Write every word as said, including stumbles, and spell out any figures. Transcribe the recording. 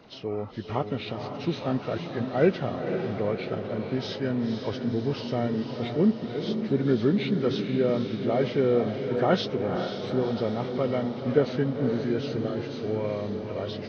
so die Partnerschaft zu Frankreich im Alltag in Deutschland ein bisschen aus dem Bewusstsein verschwunden ist. Ich würde mir wünschen, dass wir die gleiche Begeisterung für unser Nachbarland wiederfinden, wie sie es vielleicht vor dreißig,